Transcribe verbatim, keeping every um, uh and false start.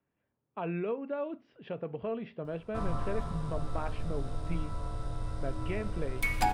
הלואודאוטס שאתה בוחר להשתמש בהם הם חלק ממש מהותי מהגיימפליי.